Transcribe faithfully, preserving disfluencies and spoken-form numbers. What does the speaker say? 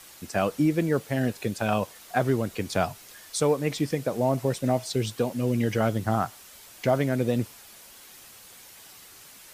can tell. Even your parents can tell. Everyone can tell. So what makes you think that law enforcement officers don't know when you're driving high? Driving under the